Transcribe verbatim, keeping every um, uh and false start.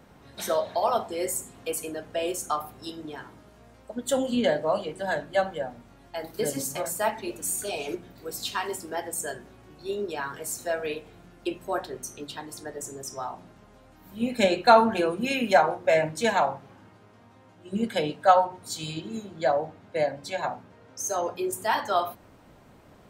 So all of this is in the base of yin yang. 咁中醫嚟講，亦都係陰陽。And this is exactly the same with Chinese medicine. Yin yang is very important in Chinese medicine as well. 與其救療於有病之後，與其救治於有病之後。So instead of